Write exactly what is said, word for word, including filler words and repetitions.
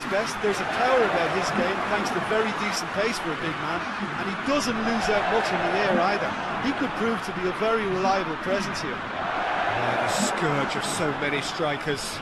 best. There's a power about his game thanks to very decent pace for a big man, and he doesn't lose out much in the air either. He could prove to be a very reliable presence here. Yeah, the scourge of so many strikers.